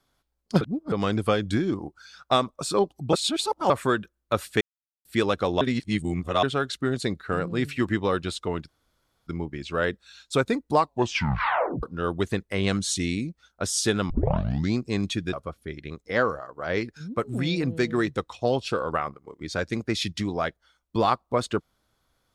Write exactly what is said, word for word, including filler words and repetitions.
Don't mind if I do. Um, so, Bless yourself offered a fa- feel like a lot of others are experiencing currently. Fewer people are just going to the movies, right? So I think Blockbuster partner with an A M C, a cinema, lean into the of a fading era, right? Ooh. But reinvigorate the culture around the movies. I think they should do like Blockbuster